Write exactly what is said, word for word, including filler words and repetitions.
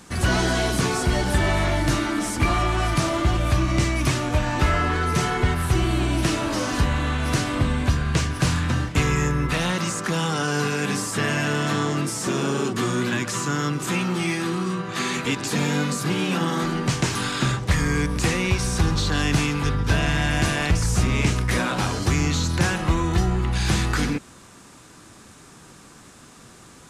It turns me on. Good day, sunshine in the backseat car. I wish that road couldn't.